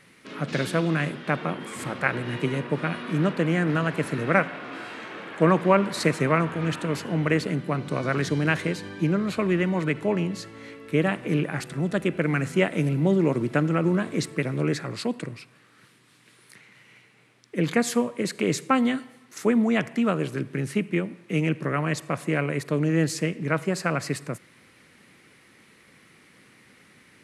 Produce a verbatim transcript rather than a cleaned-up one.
Atravesaba una etapa fatal en aquella época y no tenían nada que celebrar, con lo cual se cebaron con estos hombres en cuanto a darles homenajes. Y no nos olvidemos de Collins, que era el astronauta que permanecía en el módulo orbitando la Luna esperándoles a los otros. El caso es que España fue muy activa desde el principio en el programa espacial estadounidense gracias a las estaciones.